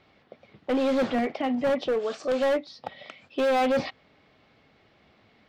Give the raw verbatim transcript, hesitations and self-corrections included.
when you use a dirt tag darts or whistler darts. Here I just